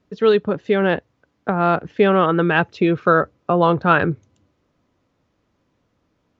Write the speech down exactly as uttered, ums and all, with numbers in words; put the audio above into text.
it's really put Fiona uh, Fiona on the map too for a long time.